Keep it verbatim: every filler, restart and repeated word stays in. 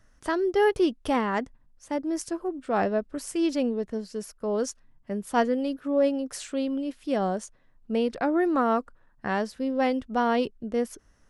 "Some dirty cad," said Mister Hoopdriver, proceeding with his discourse, and suddenly growing extremely fierce, made a remark as we went by this